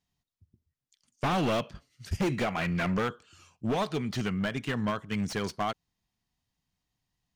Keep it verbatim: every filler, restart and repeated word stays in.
Follow up. They've got my number. Welcome to the Medicare Marketing and Sales Podcast.